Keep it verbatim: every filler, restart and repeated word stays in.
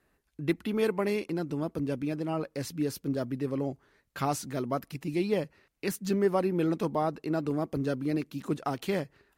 Deputy mayor ਬਣੇ ਇਹਨਾਂ ਦੋਵਾਂ ਪੰਜਾਬੀਆਂ ਦੇ ਨਾਲ ਐਸ ਬੀ ਐਸ ਪੰਜਾਬੀ ਦੇ ਵੱਲੋਂ ਖਾਸ ਗੱਲਬਾਤ ਕੀਤੀ ਗਈ ਹੈ। ਇਸ ਜ਼ਿੰਮੇਵਾਰੀ ਮਿਲਣ ਤੋਂ ਬਾਅਦ ਇਹਨਾਂ ਦੋਵਾਂ ਪੰਜਾਬੀਆਂ ਨੇ ਕੀ ਕੁਝ ਆਖਿਆ